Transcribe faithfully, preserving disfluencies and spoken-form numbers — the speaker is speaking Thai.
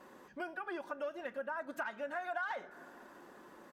มึงก็ไปอยู่คอนโดที่ไหนก็ได้กูจ่ายเงินให้ก็ได้